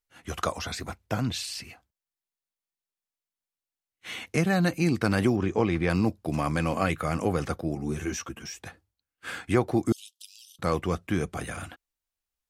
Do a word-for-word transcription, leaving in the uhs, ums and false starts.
jotka osasivat tanssia. Eräänä iltana juuri Olivian nukkumaan menoaikaan ovelta kuului ryskytystä. Joku yritti tautua työpajaan.